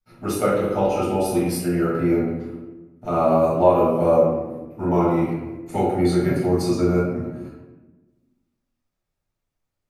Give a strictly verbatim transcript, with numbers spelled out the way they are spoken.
respective cultures, mostly Eastern European. Uh, a lot of um, Romani folk music influences in it.